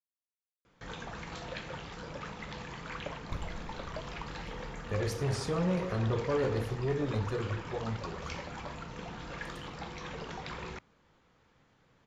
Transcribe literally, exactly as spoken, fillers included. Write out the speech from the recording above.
Per estensioni andò poi a definire l'intero gruppo montuoso.